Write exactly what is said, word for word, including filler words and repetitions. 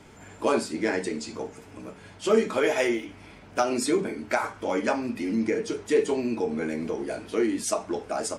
嗰陣時已經喺政治局咁啊，所以佢係鄧小平隔代欽點嘅即係中共嘅領導人，所以十六大十